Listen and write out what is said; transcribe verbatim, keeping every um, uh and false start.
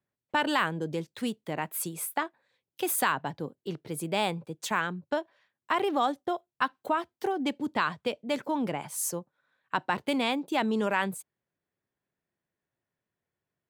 parlando del tweet razzista che sabato il presidente Trump ha rivolto a quattro deputate del Congresso, appartenenti a minoranze